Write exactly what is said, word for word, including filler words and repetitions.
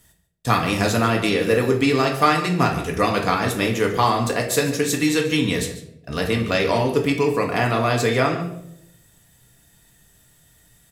Tommy has an idea that it would be like finding money to dramatize Major Pond's eccentricities of genius and let him play all the people from Analyzer Young.